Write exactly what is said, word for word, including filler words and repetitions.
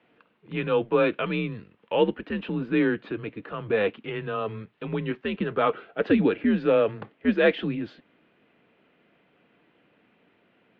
You know, but, I mean, all the potential is there to make a comeback. And um, and when you're thinking about, I tell you what, here's um, here's actually his